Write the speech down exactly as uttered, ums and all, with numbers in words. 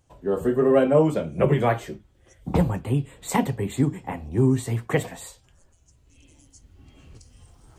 You're a freak with a red nose and nobody likes you. Then one day, Santa picks you and you save Christmas.